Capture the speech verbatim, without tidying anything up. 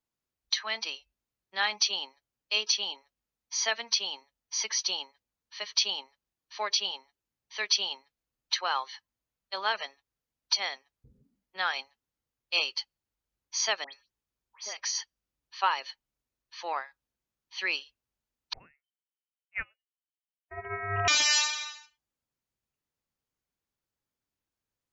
twenty, nineteen, eighteen, seventeen, sixteen, fifteen, fourteen, thirteen, twelve, eleven, ten, nine, eight, seven, six, five, four, three.